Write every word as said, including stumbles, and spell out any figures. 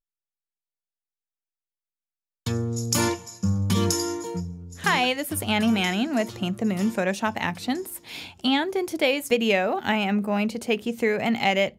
Hi, this is Annie Manning with Paint the Moon Photoshop Actions, and in today's video I am going to take you through and edit